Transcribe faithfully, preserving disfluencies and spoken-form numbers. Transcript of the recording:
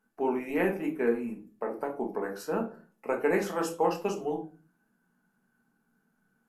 polièdrica i, per tant, complexa, requereix respostes molt